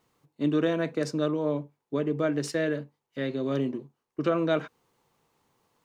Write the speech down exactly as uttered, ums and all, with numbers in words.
indu rena kesngal o waɗi balɗe seeɗa hege wari ndu. Tutal ngal